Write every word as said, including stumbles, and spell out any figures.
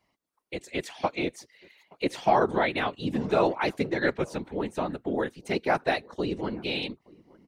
It's it's it's it's hard right now, even though I think they're going to put some points on the board. If you take out that Cleveland game,